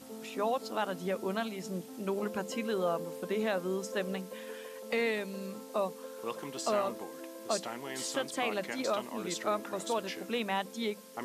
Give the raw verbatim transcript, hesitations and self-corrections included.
shorts, så var der de her underlige, sådan, nogle partiledere for det her hvide stemning. Øhm, og, Welcome to Soundboard, the Steinway and Sons podcast on artistry and craftsmanship. Så taler de offentligt om, hvor stort et problem er, at de ikke